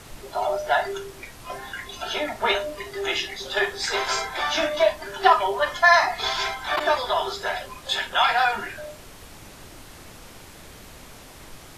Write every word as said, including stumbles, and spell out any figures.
If you win divisions two to six, you get double the cash. Double Dollars Day, tonight only.